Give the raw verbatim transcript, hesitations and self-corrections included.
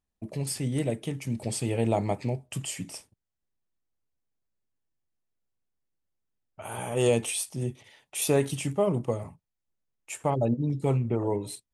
conseiller, laquelle tu me conseillerais là maintenant tout de suite? Ah, et, euh, tu sais, tu sais à qui tu parles ou pas? Tu parles à Lincoln Burrows.